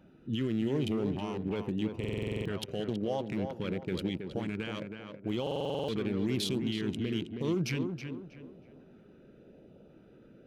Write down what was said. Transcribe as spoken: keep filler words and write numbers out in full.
you and yours are involved with, and you can. It's called a walking clinic, as we pointed out. We all know that in recent years, many urgent